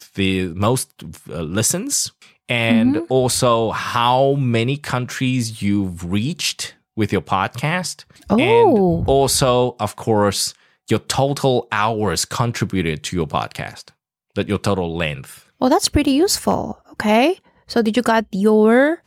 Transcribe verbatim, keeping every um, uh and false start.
the most uh, listens, and mm-hmm. also how many countries you've reached with your podcast. Oh. And also, of course, your total hours contributed to your podcast, that your total length. Oh, that's pretty useful. Okay. So did you got your